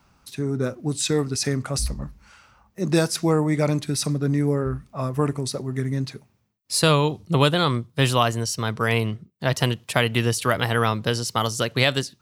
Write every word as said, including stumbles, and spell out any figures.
to that would serve the same customer. And that's where we got into some of the newer uh, verticals that we're getting into. So the way that I'm visualizing this in my brain, I tend to try to do this to wrap my head around business models. Is like we have this